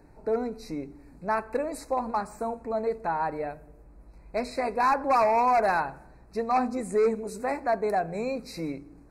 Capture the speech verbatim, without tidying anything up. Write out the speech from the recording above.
importante na transformação planetária. É chegado a hora de nós dizermos verdadeiramente